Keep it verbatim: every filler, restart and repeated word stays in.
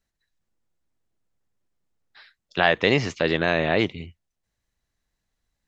La de tenis está llena de aire.